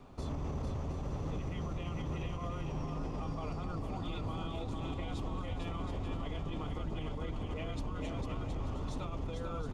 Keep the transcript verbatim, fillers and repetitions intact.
hammer down here pretty hard. I'm about one hundred forty-eight miles from Casper right now. I got to do my, I got to do my brake in Casper. Stop there.